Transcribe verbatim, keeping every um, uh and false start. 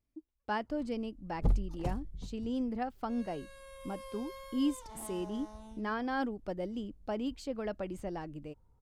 ಪ್ಯಾಥೊಜೆನಿಕ್ bacteria, ಶಿಲೀಂಧ್ರ, fungi ಮತ್ತು East ಸೇರಿ ನಾನಾ ರೂಪದಲ್ಲಿ ಪರೀಕ್ಷೆಗೊಳಪಡಿಸಲಾಗಿದೆ.